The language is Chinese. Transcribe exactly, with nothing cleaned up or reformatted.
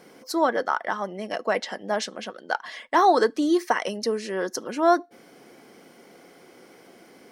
坐着的，然后你那个怪沉的什么什么的。然后我的第一反应就是怎么说，